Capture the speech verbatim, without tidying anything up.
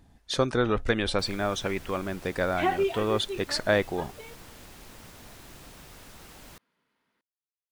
Son tres los premios asignados habitualmente cada año, todos ex aequo.